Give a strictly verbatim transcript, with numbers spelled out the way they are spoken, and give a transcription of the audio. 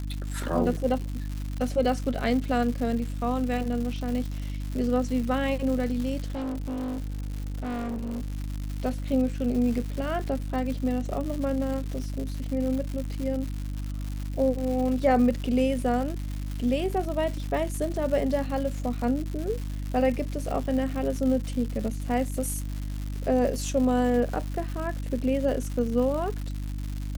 Frauen. Dass wir, das, dass wir das gut einplanen können. Die Frauen werden dann wahrscheinlich wie sowas wie Wein oder Lillet trinken. Ähm, das kriegen wir schon irgendwie geplant. Da frage ich mir das auch nochmal nach. Das muss ich mir nur mitnotieren. Und ja, mit Gläsern. Gläser, soweit ich weiß, sind aber in der Halle vorhanden, weil da gibt es auch in der Halle so eine Theke. Das heißt, das äh, ist schon mal abgehakt. Für Gläser ist gesorgt.